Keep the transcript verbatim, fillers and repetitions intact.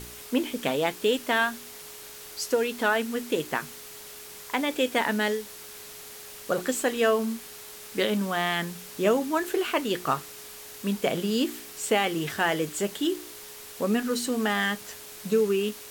من حكايات تيتا ستوري تايم with تيتا. أنا تيتا أمل، والقصة اليوم بعنوان يوم في الحديقة، من تأليف سالي خالد زكي، ومن رسومات دوي